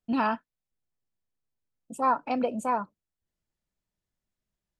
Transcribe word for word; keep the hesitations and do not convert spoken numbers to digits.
Hả? Sao? Em định sao?